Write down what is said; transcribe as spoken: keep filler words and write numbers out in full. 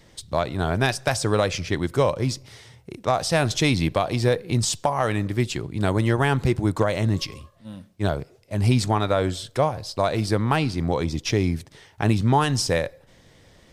Like, you know, and that's that's the relationship we've got. He's like, it sounds cheesy, but he's an inspiring individual. You know, when you're around people with great energy, mm. you know, and he's one of those guys. Like, he's amazing what he's achieved, and his mindset